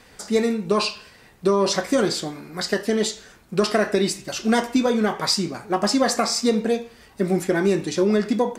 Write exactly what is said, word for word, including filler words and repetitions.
Tienen dos, dos acciones, son más que acciones, dos características, una activa y una pasiva. La pasiva está siempre en funcionamiento y según el tipo